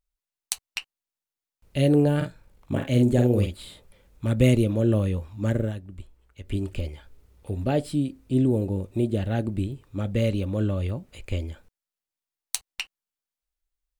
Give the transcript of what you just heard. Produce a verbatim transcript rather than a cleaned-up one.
En ng'a ma en jang'wech maberie moloyo mar rugby e piny Kenya? Ombachi iluongo ni ja rugby maberie moloyo e Kenya.